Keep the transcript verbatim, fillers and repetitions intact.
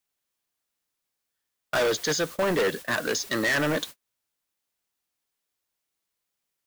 I was disappointed at this inanimate